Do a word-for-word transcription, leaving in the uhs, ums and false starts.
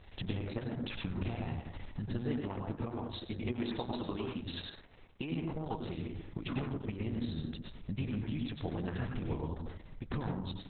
to decadent from care, and to live like the gods in irresponsible ease. Inequality, which would be innocent and even beautiful in a happy world, becomes